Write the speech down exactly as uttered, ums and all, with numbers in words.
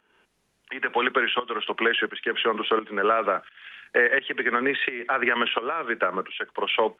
είτε πολύ περισσότερο στο πλαίσιο επισκέψεων του σε όλη την Ελλάδα, έχει επικοινωνήσει αδιαμεσολάβητα με τους εκπροσώπους